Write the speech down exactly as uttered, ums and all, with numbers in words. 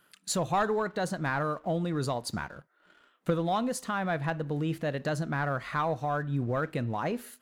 So hard work doesn't matter, only results matter. For the longest time, I've had the belief that it doesn't matter how hard you work in life,